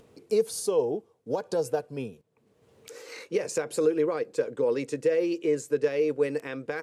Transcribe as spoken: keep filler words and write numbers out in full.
If so, what does that mean? Yes, absolutely right, uh, Golly. Today is the day when ambassadors